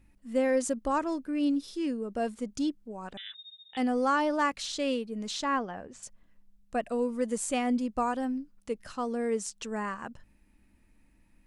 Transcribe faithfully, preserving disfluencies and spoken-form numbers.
There is a bottle green hue above the deep water, and a lilac shade in the shallows, but over the sandy bottom the color is drab.